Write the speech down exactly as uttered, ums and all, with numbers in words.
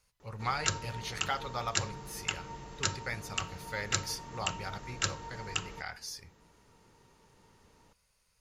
Ormai è ricercato dalla polizia. Tutti pensano che Felix lo abbia rapito per vendicarsi.